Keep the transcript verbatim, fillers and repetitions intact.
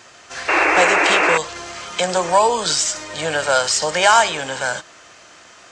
by the people in the rose universe or the I universe.